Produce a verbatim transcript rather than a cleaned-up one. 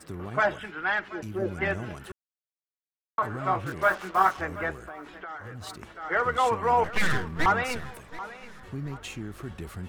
the right questions way, and answers even when kids. No one's around here. Question box and get things started. Honesty. Here we go with roll. Money. We may cheer for different